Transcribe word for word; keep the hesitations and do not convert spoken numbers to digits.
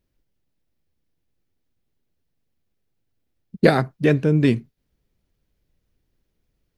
Ya, ya entendí.